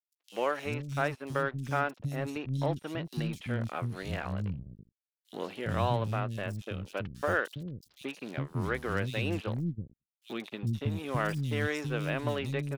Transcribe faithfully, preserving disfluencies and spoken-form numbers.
Jorge Heisenberg, Kant, and the ultimate nature of reality. We'll hear all about that soon, but first, speaking of rigorous angels, we continue our series of Emily Dickinson